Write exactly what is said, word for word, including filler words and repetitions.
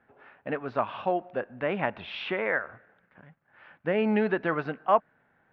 And it was a hope that they had to share. Okay? They knew that there was an up